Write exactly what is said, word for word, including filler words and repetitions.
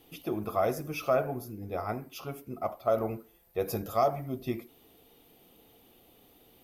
Geschichte und Reisebeschreibung sind in der Handschriftenabteilung der Zentralbibliothek